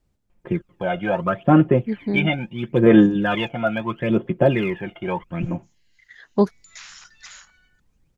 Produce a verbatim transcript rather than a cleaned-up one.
que puede ayudar bastante. Y, Ujú. gen- y pues el área que más me gusta del hospital es el quirófano.